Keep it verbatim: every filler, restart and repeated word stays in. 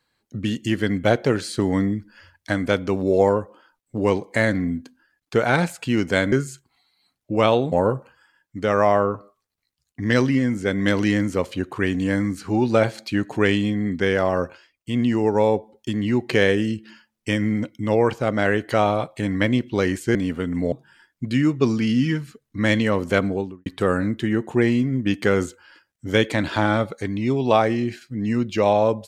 be even better soon and that the war will end. To ask you then is, well, or there are millions and millions of Ukrainians who left Ukraine. They are in Europe, in U K, in North America, in many places, and even more. Do you believe many of them will return to Ukraine because they can have a new life, new jobs,